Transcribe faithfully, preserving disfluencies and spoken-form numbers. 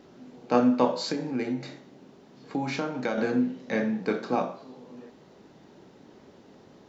Tan Tock Seng LINK Fu Shan Garden and The Club